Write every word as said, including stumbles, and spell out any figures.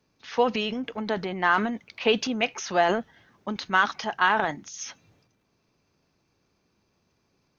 vorwiegend unter den Namen Katie Maxwell und Marthe Arens.